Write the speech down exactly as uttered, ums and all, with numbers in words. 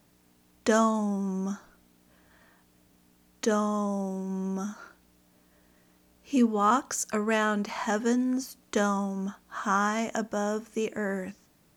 dome, dome. He walks around heaven's dome high above the earth.